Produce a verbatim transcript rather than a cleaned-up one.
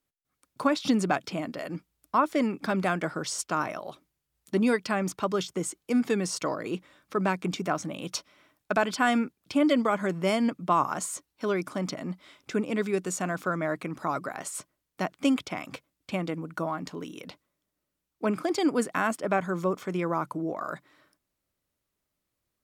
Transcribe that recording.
Questions about Tandon often come down to her style. The New York Times published this infamous story from back in two thousand eight about a time Tandon brought her then boss, Hillary Clinton, to an interview at the Center for American Progress, that think tank Tandon would go on to lead. When Clinton was asked about her vote for the Iraq War,